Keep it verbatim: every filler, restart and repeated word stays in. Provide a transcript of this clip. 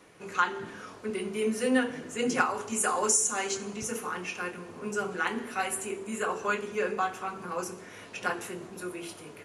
kann. Und in dem Sinne sind ja auch diese Auszeichnungen, diese Veranstaltungen in unserem Landkreis, die diese auch heute hier in Bad Frankenhausen stattfinden, so wichtig.